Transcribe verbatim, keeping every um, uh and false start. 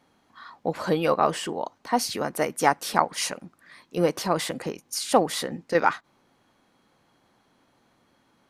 我朋友告诉我，他喜欢在家跳绳，因为跳绳可以瘦身，对吧？